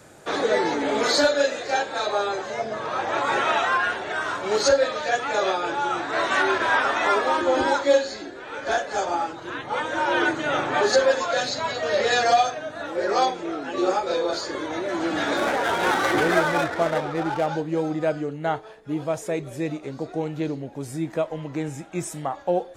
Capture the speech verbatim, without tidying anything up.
Museveni katta abantu Museveni katta abantu omuntu omugezi katta abantu Museveni just give a hair up wrong and you have a wasi Mufana n'ebigambo by'owulira byonna Riverside Zeri enkoko njeru mu kuziika omugenzi Isma o